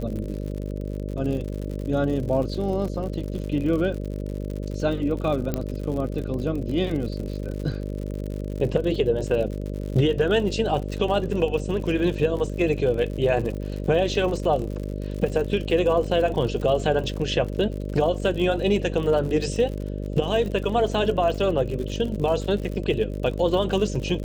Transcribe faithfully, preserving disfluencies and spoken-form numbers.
Hani yani Barcelona'dan sana teklif geliyor ve sen yok abi ben Atletico Madrid'de kalacağım diyemiyorsun işte. E tabii ki de mesela diye demen için Atletico Madrid'in babasının kulübünün filan olması gerekiyor ve yani veya şey olması lazım. Mesela Türkiye'de Galatasaray'dan konuştuk. Galatasaray'dan çıkmış yaptı. Galatasaray dünyanın en iyi takımlarından birisi. Daha iyi bir takım var, sadece Barcelona gibi düşün. Barcelona'ya teklif geliyor. Bak o zaman kalırsın çünkü